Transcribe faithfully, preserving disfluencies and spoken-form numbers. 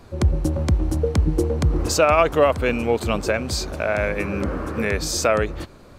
So I grew up in Walton-on-Thames, uh, in near Surrey.